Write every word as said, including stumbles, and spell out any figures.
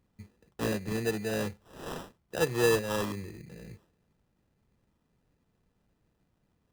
at the end of the day, that's really all you need, man.